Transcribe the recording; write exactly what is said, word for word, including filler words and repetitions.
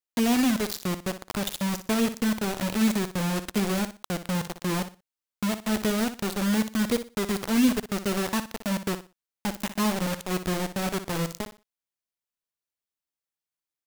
The end industry with questions very simple and easy for me to react to came prepared, met by directors and made them difficulties only because they were apprehensive as to how the matter would be regarded by the sector.